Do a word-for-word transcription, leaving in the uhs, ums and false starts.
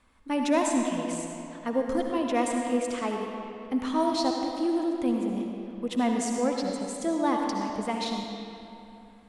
My dressing case. I will put my dressing case tidy, and polish up the few little things in it, which my misfortunes have still left in my possession.